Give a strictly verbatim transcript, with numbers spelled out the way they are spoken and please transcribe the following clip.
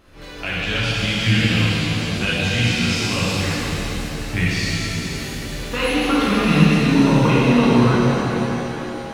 I just need you to know that Jesus loves you. Peace. Thank you for tuning in to Awaken the Word.